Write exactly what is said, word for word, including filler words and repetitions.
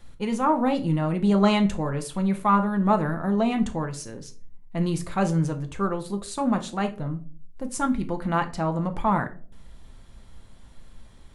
It is all right, you know, to be a land tortoise when your father and mother are land tortoises, and these cousins of the turtles look so much like them that some people cannot tell them apart.